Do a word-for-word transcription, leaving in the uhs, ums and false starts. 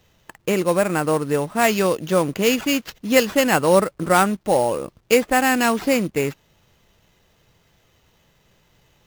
El gobernador de Ohio, John Kasich, y el senador Rand Paul estarán ausentes.